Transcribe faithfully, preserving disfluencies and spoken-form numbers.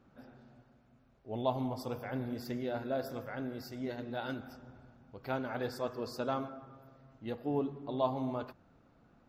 واللهم اصرف عني سيئة لا يصرف عني سيئة إلا أنت. وكان عليه الصلاة والسلام يقول: اللهم